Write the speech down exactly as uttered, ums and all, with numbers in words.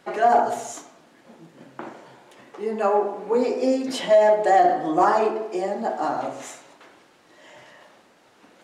Like us. You know, we each have that light in us